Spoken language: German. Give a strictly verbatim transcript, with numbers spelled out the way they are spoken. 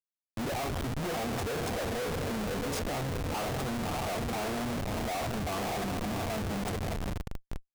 Die Archivierung selbst erfolgt in Registern, Akten, Dateien und Datenbanken.